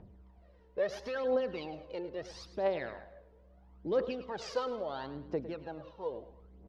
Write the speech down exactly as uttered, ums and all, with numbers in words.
They're still living in despair, looking for someone to give them hope.